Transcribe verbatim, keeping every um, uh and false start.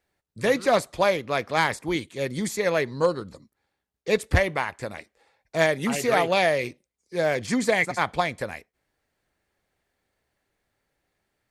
They mm-hmm. just played like last week, and U C L A murdered them. It's payback tonight. And U C L A, uh, Juzang's not playing tonight.